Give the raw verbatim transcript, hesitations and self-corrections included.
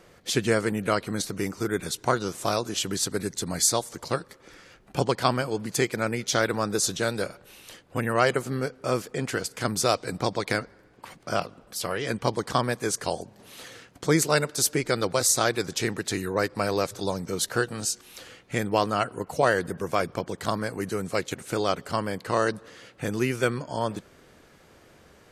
Should you have any documents to be included as part of the file, they should be submitted to myself, the clerk. Public comment will be taken on each item on this agenda. When your item of interest comes up and public, uh, sorry, and public comment is called, please line up to speak on the west side of the chamber to your right, my left, along those curtains. And while not required to provide public comment, we do invite you to fill out a comment card and leave them on the